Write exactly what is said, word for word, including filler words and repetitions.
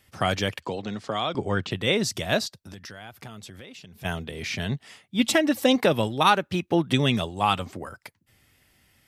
Project Golden Frog, or today's guest, the Giraffe Conservation Foundation, you tend to think of a lot of people doing a lot of work.